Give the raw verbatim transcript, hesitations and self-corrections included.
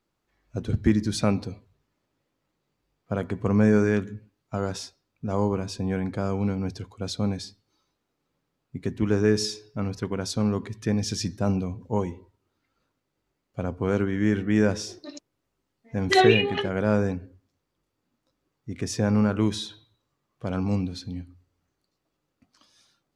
a tu Espíritu Santo, para que por medio de Él hagas la obra, Señor, en cada uno de nuestros corazones, y que tú le des a nuestro corazón lo que esté necesitando hoy, para poder vivir vidas en fe que te agraden y que sean una luz para el mundo, Señor.